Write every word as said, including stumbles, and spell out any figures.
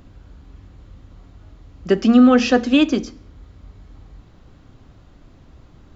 да ты не можешь ответить